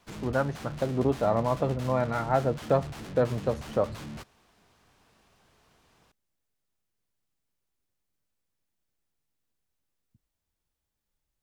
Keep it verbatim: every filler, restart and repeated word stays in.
وده مش محتاج دروس على ما اعتقد ان هو يعني عدد شخص تختلف من شخص لشخص.